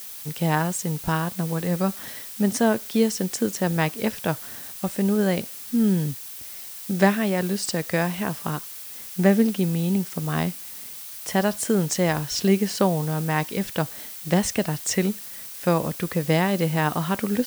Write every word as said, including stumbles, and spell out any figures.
en kæreste, en partner, whatever. Men så giver os en tid til at mærke efter og finde ud af, hmm, hvad har jeg lyst til at gøre herfra? Hvad vil give mening for mig? Tag dig tiden til at slikke sorgen og mærke efter, hvad skal der til, for at du kan være i det her, og har du lyst